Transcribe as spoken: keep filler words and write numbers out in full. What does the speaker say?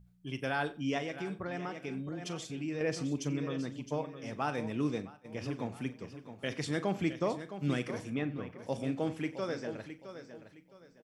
Literal, y hay aquí un problema que muchos líderes y muchos miembros de un equipo evaden, eluden, que es el conflicto. Pero es que si no hay conflicto, no hay crecimiento. Ojo, un conflicto desde el respeto.